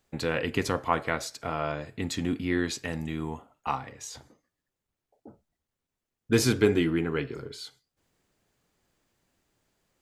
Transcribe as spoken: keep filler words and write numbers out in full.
and uh, it gets our podcast uh, into new ears and new eyes. This has been the Arena Regulars.